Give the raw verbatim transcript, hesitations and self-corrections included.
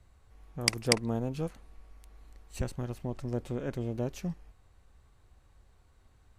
в Job Manager. Сейчас мы рассмотрим эту, эту задачу.